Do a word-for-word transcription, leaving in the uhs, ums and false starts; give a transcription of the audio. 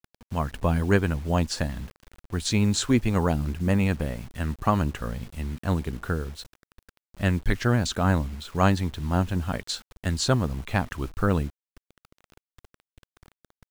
marked by a ribbon of white sand, were seen sweeping around many a bay and promontory in elegant curves, and picturesque islands rising to mountain heights, and some of them capped with pearly